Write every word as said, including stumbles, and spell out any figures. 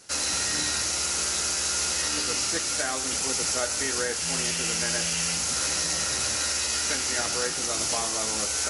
There's a six thousandths with a touch speed rate of twenty inches a minute. Finishing operations on the bottom level of